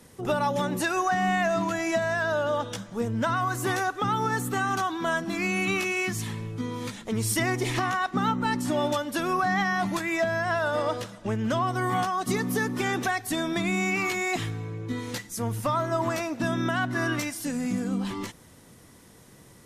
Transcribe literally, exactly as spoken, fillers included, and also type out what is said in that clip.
But I wonder where were you when I was at my worst, down on my knees, and you said you had my back. So I wonder where were you when all the roads you took came back to me. So I'm following the map that leads to you.